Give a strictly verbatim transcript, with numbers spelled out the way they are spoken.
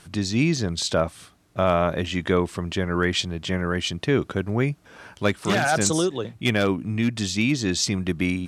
disease and stuff uh, as you go from generation to generation too, couldn't we? Like, for yeah, instance, absolutely. you know, new diseases seem to be